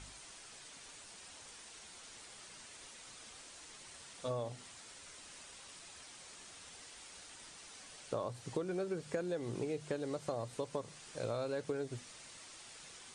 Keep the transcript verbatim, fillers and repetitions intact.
اه. لا، اصل كل الناس بتتكلم، نيجي نتكلم مثلا على السفر، لا الاقي كل الناس